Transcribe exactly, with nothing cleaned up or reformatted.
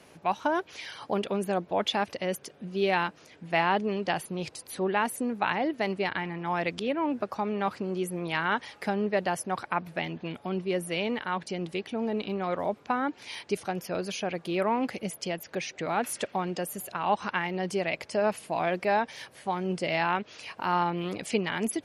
Woche. Und unsere Botschaft ist, wir werden das nicht zulassen, weil wenn wir eine neue Regierung bekommen noch in diesem Jahr, können wir das noch abwenden. Und wir sehen auch die Entwicklungen in Europa. Die französische Regierung ist jetzt gestürzt und das ist auch eine direkte Folge von der ähm, Finanzsituation